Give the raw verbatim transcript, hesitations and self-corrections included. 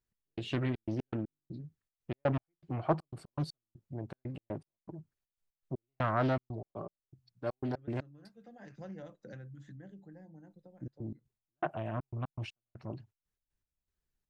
شبه الجزيرة الإنجليزية. هي محاطة بفرنسا من ثلاث جهات، وليها علم ودولة طب ليها. طب موناكو تبع ايطاليا اكتر، انا في دماغي كلها موناكو تبع ايطاليا. لا يا عم، موناكو مش تبع إيطاليا.